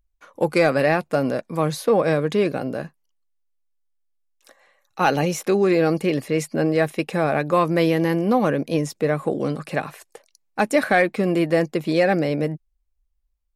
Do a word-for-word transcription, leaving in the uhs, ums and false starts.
och överätande var så övertygande. Alla historier om tillfrisknande jag fick höra gav mig en enorm inspiration och kraft. Att jag själv kunde identifiera mig med